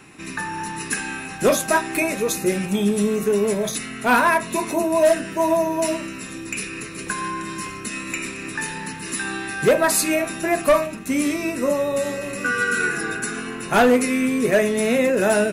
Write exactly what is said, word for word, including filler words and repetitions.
Los vaqueros ceñidos a tu cuerpo, lleva siempre contigo alegría en el alma.